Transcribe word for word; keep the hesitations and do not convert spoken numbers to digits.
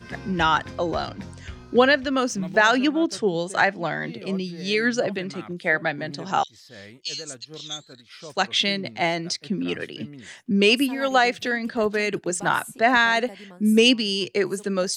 not alone. One of the most valuable tools I've learned in the years I've been taking care of my mental health is reflection and community. Maybe your life during COVID was not bad. Maybe it was the most